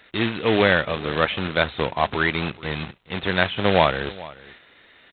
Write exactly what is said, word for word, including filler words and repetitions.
is aware of the Russian vessel operating in international waters